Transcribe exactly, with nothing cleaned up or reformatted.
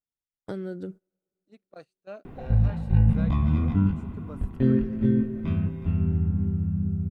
Anladım. İlk başta e, her şey güzel gidiyor. Çünkü basit bir oyun.